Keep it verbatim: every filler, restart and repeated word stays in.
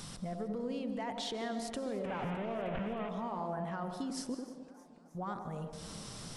Never believed that sham story about Lord Moore Hall and how he slew Wantley.